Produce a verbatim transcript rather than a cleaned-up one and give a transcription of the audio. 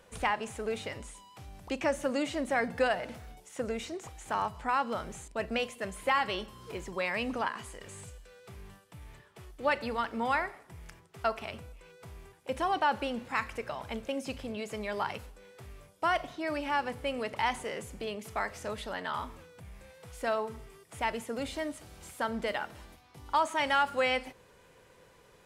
Savvy Solutions. Because solutions are good. Solutions solve problems. What makes them savvy is wearing glasses. What, you want more? Okay. It's all about being practical and things you can use in your life. But here we have a thing with S's, being Spark Social and all. So, Savvy Solutions summed it up. I'll sign off with